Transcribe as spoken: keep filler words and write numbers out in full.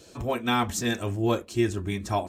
zero point nine percent of what kids are being taught